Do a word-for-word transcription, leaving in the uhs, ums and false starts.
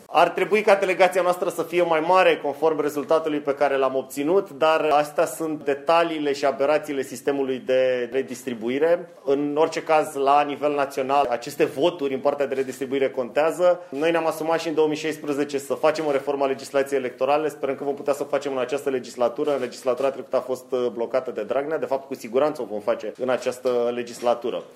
Ar trebui ca delegația noastră să fie mai mare conform rezultatului pe care l-am obținut, dar astea sunt detaliile și aberațiile sistemului de redistribuire. În orice caz, la nivel național, aceste voturi în partea de redistribuire contează. Noi ne-am asumat și în două mii șaisprezece să facem o reformă a legislației electorale. Sperăm că vom putea să o facem în această legislatură. În legislatura trecută a fost blocată de Dragnea. De fapt, cu siguranță o vom face în această legislatură.